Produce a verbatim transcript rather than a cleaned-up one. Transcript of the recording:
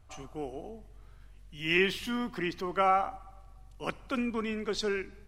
주고 예수 그리스도가 어떤 분인 것을